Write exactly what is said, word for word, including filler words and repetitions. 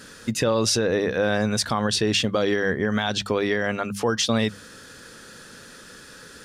details uh, uh, in this conversation about your, your magical year. And unfortunately,